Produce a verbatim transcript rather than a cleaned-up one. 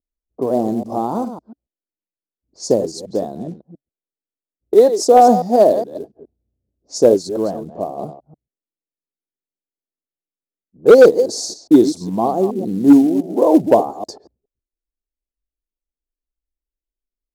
"Grandpa," says Ben. "It's a head," says Grandpa. "This is my new robot,"